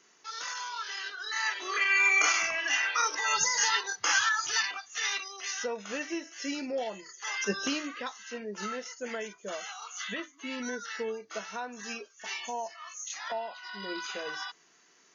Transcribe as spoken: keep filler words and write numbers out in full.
So this is Team one. The team captain is Mister Maker. This team is called the Handy Heart Art Makers.